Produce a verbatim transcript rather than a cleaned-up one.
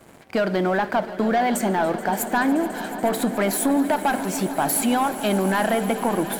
que ordenó la captura del senador Castaño por su presunta participación en una red de corrupción